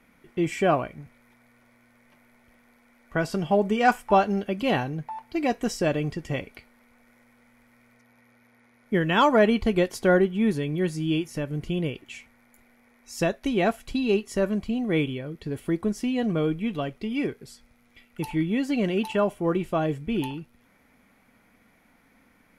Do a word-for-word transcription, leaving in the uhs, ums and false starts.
is showing. Press and hold the F button again to get the setting to take. You're now ready to get started using your Z eight seventeen H. Set the F T eight seventeen radio to the frequency and mode you'd like to use. If you're using an H L forty-five B,